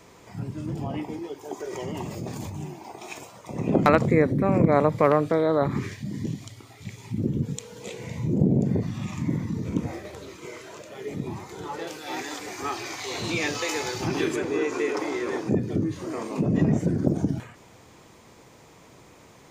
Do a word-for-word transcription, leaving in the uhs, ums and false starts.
అలా తీర్థం ఇంకా అలా పడి ఉంటావు కదా.